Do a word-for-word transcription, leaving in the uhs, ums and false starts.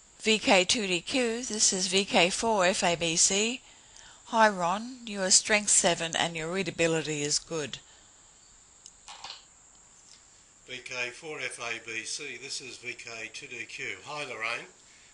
V K two D Q, this is V K four F A B C. Hi Ron, you are strength seven and your readability is good. V K four F A B C, this is V K two D Q. Hi Lorraine,